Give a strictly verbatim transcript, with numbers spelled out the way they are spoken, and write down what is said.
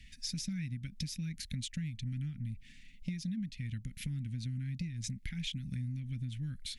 society, but dislikes constraint and monotony. He is an imitator, but fond of his own ideas, and passionately in love with his works.